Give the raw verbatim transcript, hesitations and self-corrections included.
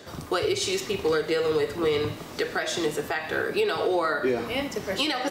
what issues people are dealing with when depression is a factor, you know, or yeah. and depression. You know,